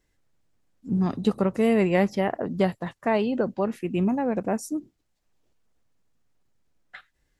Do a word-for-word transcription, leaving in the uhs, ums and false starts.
No, yo creo que deberías ya, ya estás caído, porfi, dime la verdad, sí.